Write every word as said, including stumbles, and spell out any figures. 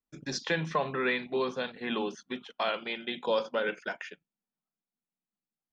distant from the rainbows and halos, which are mainly caused by reflection.